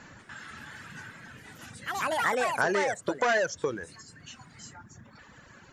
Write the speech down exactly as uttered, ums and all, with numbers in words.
Але, тупая, что ли?